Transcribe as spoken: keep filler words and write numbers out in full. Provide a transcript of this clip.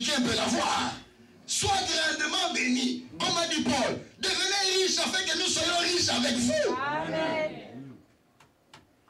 Quelqu'un peut l'avoir. Sois grandement béni. Comme a dit Paul, devenez riche afin que nous soyons riches avec vous. Amen.